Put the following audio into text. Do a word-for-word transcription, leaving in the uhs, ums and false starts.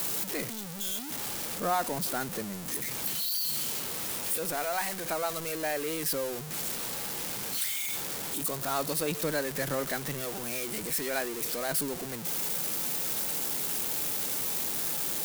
¿Sí? Uh-huh. Prueba constantemente. Entonces ahora la gente está hablando mierda de Lizzo y contando todas esas historias de terror que han tenido con ella, y qué sé yo, la directora de su documental.